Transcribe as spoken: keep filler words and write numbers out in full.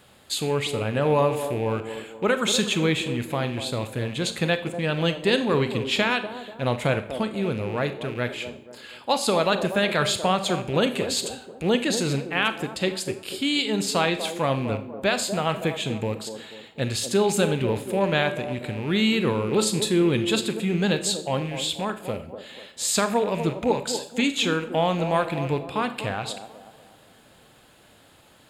source that I know of for whatever situation you find yourself in. Just connect with me on LinkedIn where we can chat, and I'll try to point you in the right direction. Also, I'd like to thank our sponsor, Blinkist. Blinkist is an app that takes the key insights from the best nonfiction books and distills them into a format that you can read or listen to in just a few minutes on your smartphone. Several of the books featured on the Marketing Book Podcast